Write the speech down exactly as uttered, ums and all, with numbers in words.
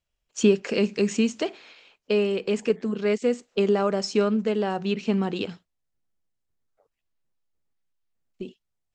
si es que existe, eh, es que tú reces en la oración de la Virgen María. Sí.